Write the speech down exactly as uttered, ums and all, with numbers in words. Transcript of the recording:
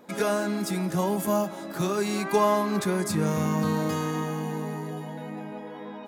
干净头发可以光着脚。